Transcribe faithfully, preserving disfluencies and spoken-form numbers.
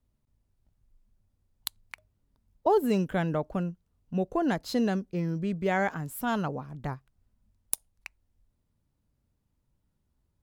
Odzi nkrandɔkon, moko na kyenam enwubi biara ansa na wada.